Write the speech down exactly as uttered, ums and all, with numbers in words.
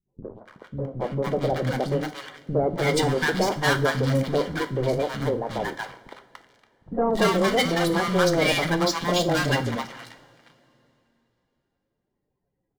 Después de la presentación, se ha hecho una visita al yacimiento de bebé de la calle. Son contenidos que además repasamos toda la información.